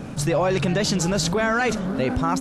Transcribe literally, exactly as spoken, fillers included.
To the oily conditions in this square right, they pass